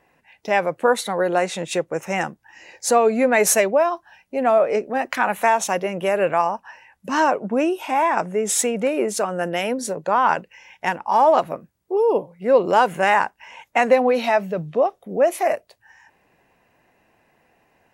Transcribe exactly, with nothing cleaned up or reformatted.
to have a personal relationship with Him. So you may say, well, you know, it went kind of fast. I didn't get it all. But we have these C Ds on the names of God, and all of them. Ooh, you'll love that. And then we have the book with it.